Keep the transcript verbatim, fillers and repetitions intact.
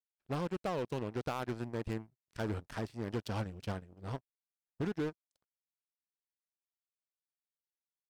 然后就到了中农，就大家就是那天开始很开心的就交换礼物交换礼物，然后我就觉得